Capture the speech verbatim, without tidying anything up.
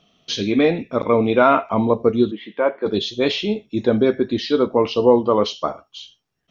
El seguiment es reunirà amb la periodicitat que decideixi i també a petició de qualsevol de les parts.